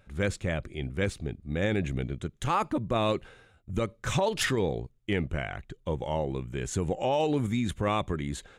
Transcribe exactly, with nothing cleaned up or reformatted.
Vescap Investment Management, and to talk about the cultural impact of all of this, of all of these properties